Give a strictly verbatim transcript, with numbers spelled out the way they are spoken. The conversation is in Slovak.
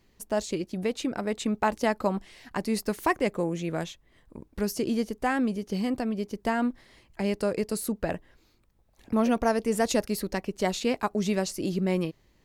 staršie, je ti väčším a väčším parťákom a ty si to fakt ako užívaš. Proste idete tam, idete hen tam, idete tam a je to, je to super. Možno práve tie začiatky sú také ťažšie a užívaš si ich menej.